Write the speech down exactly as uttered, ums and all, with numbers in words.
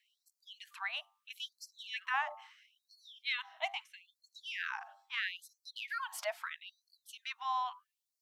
one to three, you think? Something like that? Yeah, I think so. Yeah, yeah. Everyone's different. Some people